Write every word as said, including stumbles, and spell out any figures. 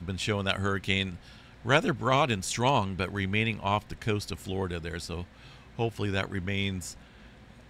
been showing that hurricane rather broad and strong, but remaining off the coast of Florida there. So hopefully that remains